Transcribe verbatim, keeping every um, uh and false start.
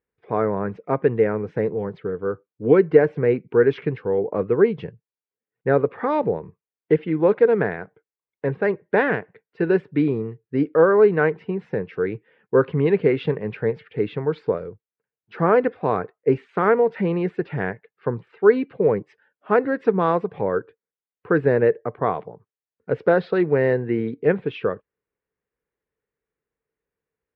supply lines up and down the Saint Lawrence River would decimate British control of the region. Now the problem, if you look at a map and think back to this being the early nineteenth century where communication and transportation were slow, trying to plot a simultaneous attack from three points hundreds of miles apart presented a problem, especially when the infrastructure